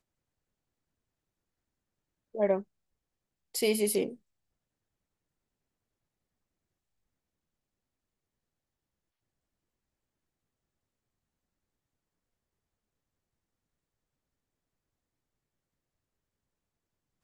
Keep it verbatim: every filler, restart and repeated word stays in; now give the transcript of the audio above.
Claro. Sí, sí, sí.